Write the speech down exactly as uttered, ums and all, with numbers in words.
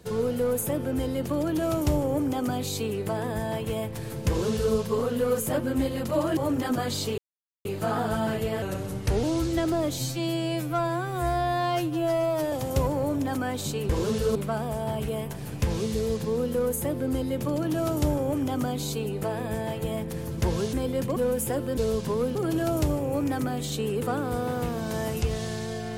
बोलो सब मिल बोलो ओम नमः शिवाय, बोलो बोलो सब मिल बोलो ओम नमः शिवाय, ओम नमः शिवाय, ओम नमः शिवाय, बोलो बोलो सब मिल बोलो ओम नमः शिवाय, बोल मिल बोलो सब लो बोलो ओम नमः शिवाय।